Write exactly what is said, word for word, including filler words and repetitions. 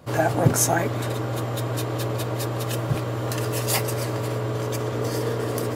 that looks like.